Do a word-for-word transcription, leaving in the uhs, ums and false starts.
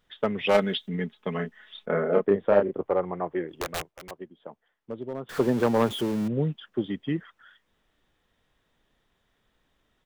estamos já neste momento também uh, a pensar e preparar uma nova, uma nova edição. Mas o balanço que fazemos é um balanço muito positivo.